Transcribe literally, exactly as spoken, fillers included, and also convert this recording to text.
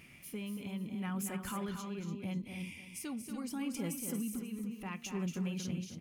thing, and now psychology, and, and, and so we're scientists, so we believe in factual information.